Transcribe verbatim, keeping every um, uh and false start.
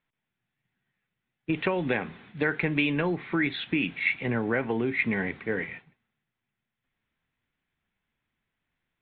He told them, there can be no free speech in a revolutionary period.